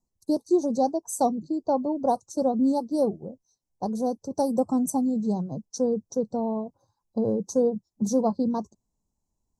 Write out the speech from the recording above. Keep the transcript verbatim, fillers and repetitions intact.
Twierdzi, że dziadek Sątli to był brat przyrodni Jagiełły. Także tutaj do końca nie wiemy, czy, czy to, czy w żyłach jej matki